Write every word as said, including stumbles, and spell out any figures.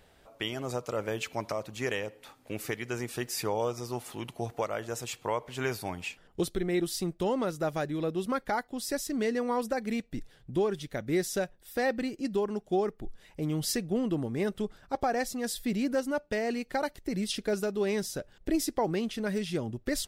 apenas através de contato direto com feridas infecciosas ou fluido corporais dessas próprias lesões. Os primeiros sintomas da varíola dos macacos se assemelham aos da gripe: dor de cabeça, febre e dor no corpo. Em um segundo momento, aparecem as feridas na pele características da doença, principalmente na região do pescoço